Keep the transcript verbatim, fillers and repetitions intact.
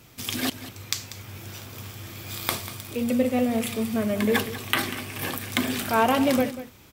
ఎండుమిరకాయలు వేసుకుంటున్నానండి. కారాన్ని బట్టి